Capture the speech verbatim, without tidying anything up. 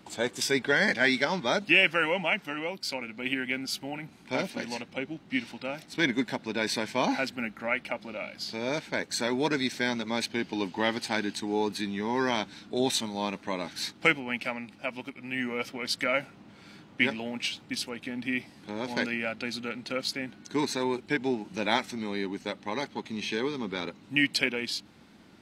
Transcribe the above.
Take to see Grant. How you going, bud? Yeah, very well, mate. Very well. Excited to be here again this morning. Perfect. Hopefully a lot of people. Beautiful day. It's been a good couple of days so far. It has been a great couple of days. Perfect. So what have you found that most people have gravitated towards in your uh, awesome line of products? People have been coming, have a look at the new Earthworks Go. Big yep. launch this weekend here. Perfect. On the uh, Diesel Dirt and Turf stand. Cool. So people that aren't familiar with that product, what can you share with them about it? New T Ds.